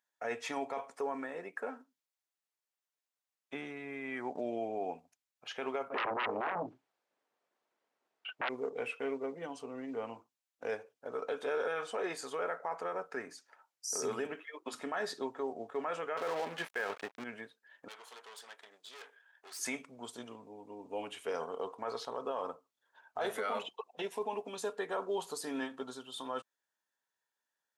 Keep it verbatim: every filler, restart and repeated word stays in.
Aí tinha o Capitão América e o... o acho que era o Gavião. Acho que era o Gavião, se eu não me engano. É, era, era só isso, ou era quatro ou era três. Sim. Eu lembro que os que mais, o, que eu, o que eu mais jogava era o Homem de Ferro, que eu, disse, eu falei pra você naquele dia, eu sempre gostei do, do, do Homem de Ferro, é o que eu mais achava da hora. Aí foi, quando, aí foi quando eu comecei a pegar gosto, assim, né, por esse personagem.